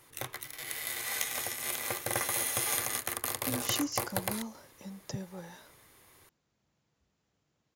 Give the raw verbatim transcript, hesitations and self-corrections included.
включить канал нтв